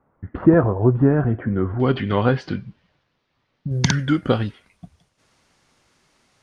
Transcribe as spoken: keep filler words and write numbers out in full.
Pierre Rebière est une voie du Nord-Est du de Paris.